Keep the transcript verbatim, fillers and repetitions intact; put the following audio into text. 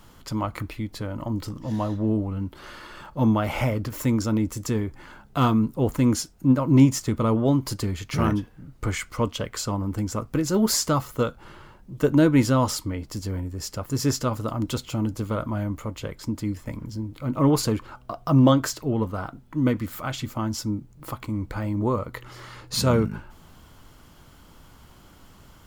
to my computer and onto on my wall and on my head of things I need to do, um, or things not need to do, but I want to do to try right. and push projects on and things like that. But it's all stuff that that nobody's asked me to do any of this stuff. This is stuff that I'm just trying to develop my own projects and do things. And, and also, amongst all of that, maybe actually find some fucking paying work. So... Mm.